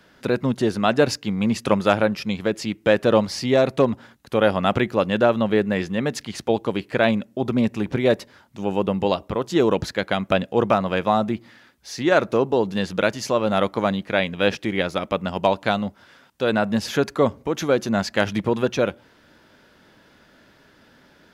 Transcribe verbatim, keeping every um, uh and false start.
Stretnutie s maďarským ministrom zahraničných vecí Péterom Szijjártom, ktorého napríklad nedávno v jednej z nemeckých spolkových krajín odmietli prijať, dôvodom bola protieurópska kampaň Orbánovej vlády. Szijjárto bol dnes v Bratislave na rokovaní krajín vé štyri a Západného Balkánu. To je na dnes všetko. Počúvajte nás každý podvečer.